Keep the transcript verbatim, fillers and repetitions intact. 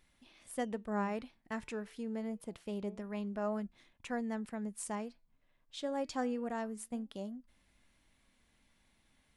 said the bride, after a few minutes had faded the rainbow and turned them from its sight. "Shall I tell you what I was thinking?"